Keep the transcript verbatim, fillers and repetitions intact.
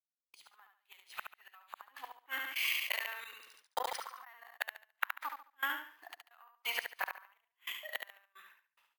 ich kann mal hier nicht weiter darauf antworten, ähm, und kann, äh, antworten äh, auf diese Frage. Ähm,